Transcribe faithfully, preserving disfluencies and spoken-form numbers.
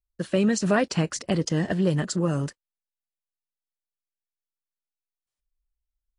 the famous Vitext editor of Linux world.